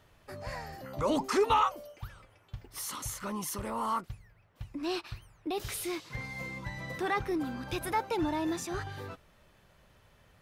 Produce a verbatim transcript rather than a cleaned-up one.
ろくまん。さすがにそれは。ねえレックス、トラ君にも手伝ってもらいましょう。